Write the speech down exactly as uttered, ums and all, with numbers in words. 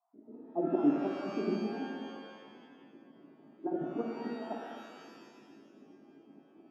Alcanzar su vida, la respuesta